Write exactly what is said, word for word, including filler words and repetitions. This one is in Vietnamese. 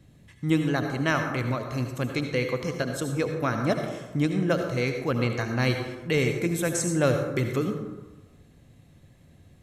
Nhưng làm thế nào để mọi thành phần kinh tế có thể tận dụng hiệu quả nhất những lợi thế của nền tảng này để kinh doanh sinh lời bền vững?